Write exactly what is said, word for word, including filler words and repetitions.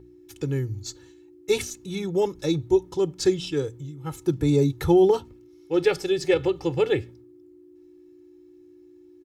afternoons. If you want a book club t-shirt, you have to be a caller. What do you have to do to get a book club hoodie?